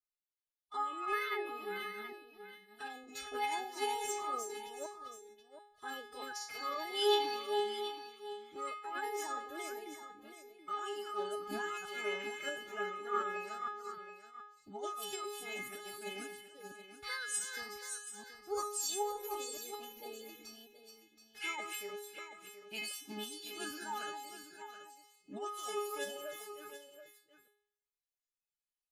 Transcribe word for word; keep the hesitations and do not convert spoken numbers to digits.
On Marion, I'm twelve years old. I've got curly hair. My eyes are blue. I've got black hair and brown eyes. What's your favourite food? Pasta. What's your favourite food? Cashew. It's meat with rice. What's your favourite food?